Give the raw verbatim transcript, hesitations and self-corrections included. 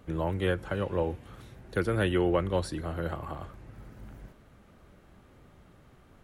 元朗嘅體育路就真係要揾個時間去行下。